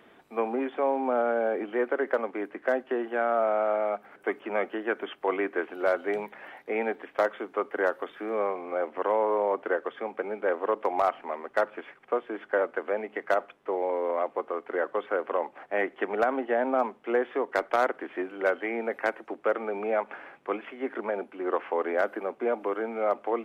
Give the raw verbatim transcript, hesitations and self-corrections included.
νομίζω ε, ιδιαίτερα ικανοποιητικά και για το κοινό και για τους πολίτες. Δηλαδή είναι της τάξης των τριακόσια ευρώ, τριακόσια πενήντα ευρώ το μάθημα. Με κάποιες εκπτώσεις κατεβαίνει και κάποιο από τα τριακόσια ευρώ. Ε, και μιλάμε για ένα πλαίσιο κατάρτισης, δηλαδή είναι κάτι που παίρνει μια πολύ συγκεκριμένη πληροφορία, την οποία μπορεί να,